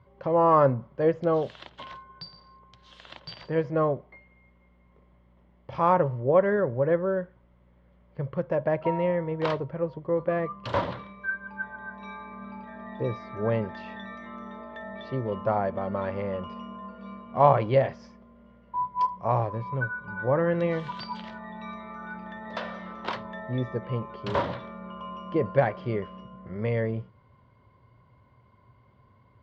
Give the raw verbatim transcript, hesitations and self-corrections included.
Come on. There's no... There's no... pot of water or whatever. I can put that back in there. Maybe all the petals will grow back. This wench. She will die by my hand. Oh, yes. Oh, there's no water in there. Use the pink key. Get back here, Mary.